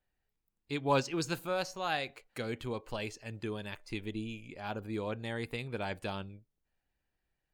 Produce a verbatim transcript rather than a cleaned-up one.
It was it was the first, like, go to a place and do an activity out of the ordinary thing that I've done